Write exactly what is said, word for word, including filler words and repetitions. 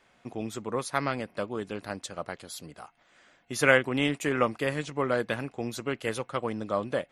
공습으로 사망했다고 이들 단체가 밝혔습니다. 이스라엘군이 일주일 넘게 헤즈볼라에 대한 공습을 계속하고 있는 가운데